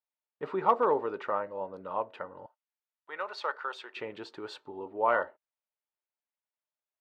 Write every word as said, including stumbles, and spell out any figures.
If we hover over the triangle on the knob terminal, we notice our cursor changes to a spool of wire.